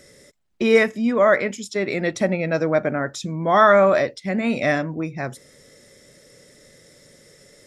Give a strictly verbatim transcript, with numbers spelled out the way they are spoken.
If you are interested in attending another webinar tomorrow at ten a m, we have